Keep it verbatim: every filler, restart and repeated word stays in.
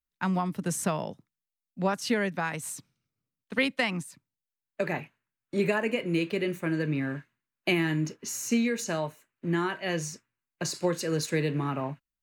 and one for the soul. What's your advice? Three things. Okay. You got to get naked in front of the mirror and see yourself not as a Sports Illustrated model,